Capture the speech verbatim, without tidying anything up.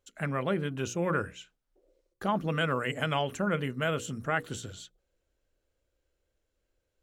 and related disorders. Complementary and alternative medicine practices.